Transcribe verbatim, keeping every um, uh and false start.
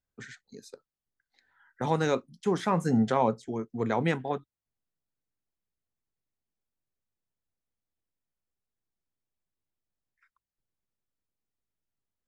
是什么意思？然后那个就是上次你知道我我聊面包。